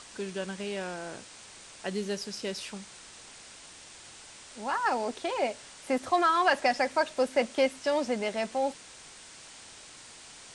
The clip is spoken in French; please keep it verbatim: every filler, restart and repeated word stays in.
que je donnerai euh, à des associations. Waouh, ok. C'est trop marrant parce qu'à chaque fois que je pose cette question, j'ai des réponses